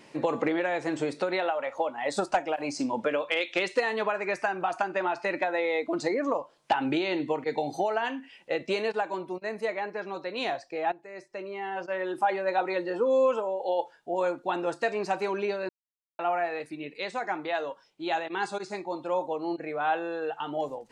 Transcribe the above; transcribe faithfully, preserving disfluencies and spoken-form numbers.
por primera vez en su historia la orejona, eso está clarísimo, pero eh, que este año parece que están bastante más cerca de conseguirlo, también, porque con Haaland eh, tienes la contundencia que antes no tenías, que antes tenías el fallo de Gabriel Jesús o, o, o cuando Sterling se hacía un lío de a la hora de definir, eso ha cambiado y además hoy se encontró con un rival a modo.